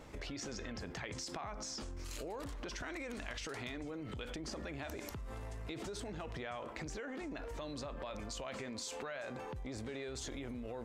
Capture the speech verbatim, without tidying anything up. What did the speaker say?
pieces into tight spots, or just trying to get an extra hand when lifting something heavy. If this one helped you out, consider hitting that thumbs up button so I can spread these videos to even more